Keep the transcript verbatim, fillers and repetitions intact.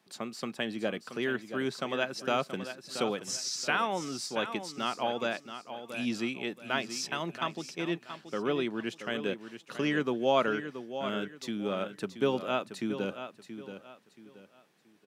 Some, sometimes you got to clear through some of that stuff, and so it sounds like it's not all that easy. It might sound complicated, but really we're just trying to clear the water uh, to uh, to build up to the